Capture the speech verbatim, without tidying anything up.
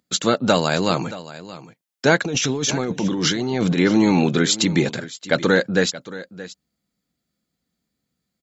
Далай-ламы. Так началось мое погружение в древнюю мудрость Тибета, которая достигла